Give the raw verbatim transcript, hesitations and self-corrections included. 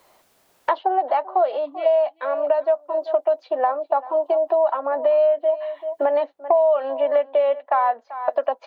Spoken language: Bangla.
আসলে দেখো এই যে আমরা যখন ছোট ছিলাম তখন কিন্তু আমাদের মানে ফোন রিলেটেড কাজ এতটা